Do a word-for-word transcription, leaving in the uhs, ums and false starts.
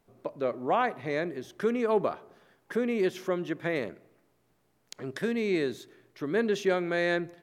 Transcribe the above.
The right hand is Kuni-oba. Kuni is from Japan. And Kuni is a tremendous young man,